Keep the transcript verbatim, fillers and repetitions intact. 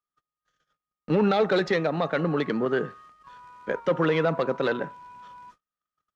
மூணு நாள் கழிச்சு எங்க அம்மா கண்ணு முழிக்கும் போது பெத்த பிள்ளைங்க தான் பக்கத்துல இல்ல.